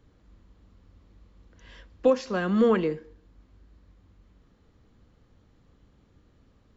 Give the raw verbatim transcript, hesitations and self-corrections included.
пошлая молли